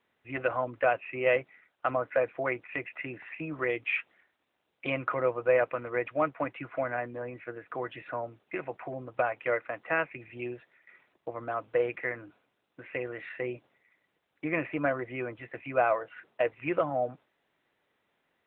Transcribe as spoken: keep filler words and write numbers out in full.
view the home dot c a. I'm outside four eight six two Sea Ridge in Cordova Bay up on the ridge. one point two four nine million dollars for this gorgeous home. Beautiful pool in the backyard. Fantastic views over Mount Baker and the Salish Sea. You're going to see my review in just a few hours at view the home